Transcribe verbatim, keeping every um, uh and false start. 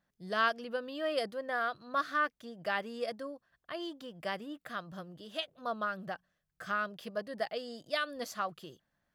ꯂꯥꯛꯂꯤꯕ ꯃꯤꯑꯣꯏ ꯑꯗꯨꯅ ꯃꯍꯥꯛꯀꯤ ꯒꯥꯔꯤ ꯑꯗꯨ ꯑꯩꯒꯤ ꯒꯥꯔꯤ ꯈꯥꯝꯐꯝꯒꯤ ꯍꯦꯛ ꯃꯃꯥꯡꯗ ꯈꯥꯝꯈꯤꯕꯗꯨꯗ ꯑꯩ ꯌꯥꯝꯅ ꯁꯥꯎꯈꯤ꯫